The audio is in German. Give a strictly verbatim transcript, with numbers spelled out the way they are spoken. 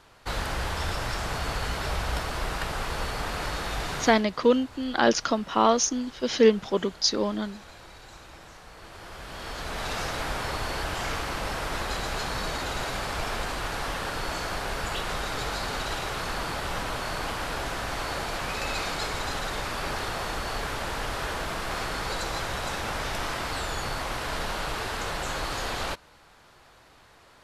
Seine Kunden als Komparsen für Filmproduktionen.